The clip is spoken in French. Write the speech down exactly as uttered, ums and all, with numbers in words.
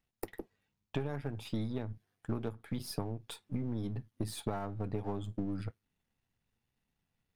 De la jeune fille, l'odeur puissante, humide et suave des roses rouges.